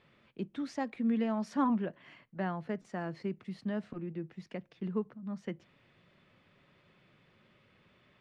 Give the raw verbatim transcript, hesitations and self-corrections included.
Et tout ça cumulé ensemble, ben en fait, ça a fait plus neuf au lieu de plus quatre kilos pendant cette